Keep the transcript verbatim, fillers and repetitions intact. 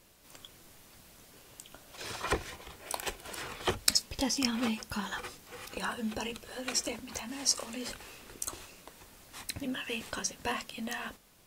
Pitäisi ihan veikkailla ihan ympäripyöristi, mitä näissä olisi. Niin mä veikkaisin pähkinää,